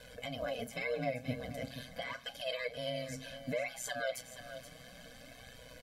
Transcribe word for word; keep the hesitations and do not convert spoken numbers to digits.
Anyway, it's very, very pigmented. The applicator is very similar to